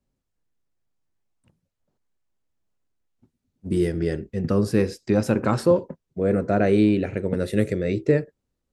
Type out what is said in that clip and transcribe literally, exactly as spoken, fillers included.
Bien, bien. Entonces, te voy a hacer caso. Voy a anotar ahí las recomendaciones que me diste